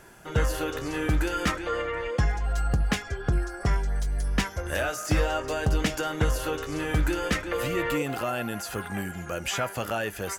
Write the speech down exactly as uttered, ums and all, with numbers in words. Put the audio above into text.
Das Vergnügen. Erst die Arbeit und dann das Vergnügen. Wir gehen rein ins Vergnügen beim Schaffereifest.